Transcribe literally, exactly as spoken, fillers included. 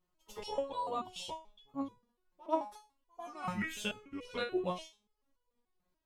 Missä? Jossain kuvassa.